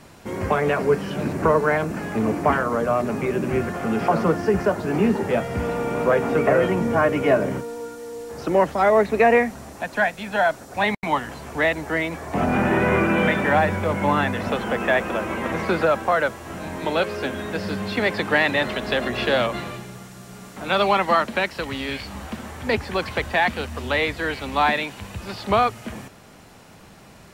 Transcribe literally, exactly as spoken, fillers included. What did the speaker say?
Find out which program, and we'll fire right on the beat of the music for the show. Oh, so it syncs up to the music? Yeah. Right, so everything's tied together. Some more fireworks we got here? That's right. These are our flame mortars, red and green. Make your eyes go blind. They're so spectacular. This is a part of Maleficent. This is, she makes a grand entrance every show. Another one of our effects that we use makes it look spectacular for lasers and lighting. This is smoke.